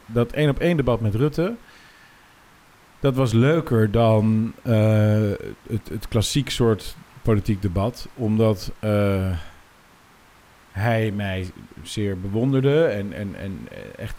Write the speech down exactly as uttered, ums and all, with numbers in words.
dat één op één debat met Rutte, dat was leuker dan uh, het, het klassiek soort politiek debat, omdat uh, hij mij zeer bewonderde en, en, en echt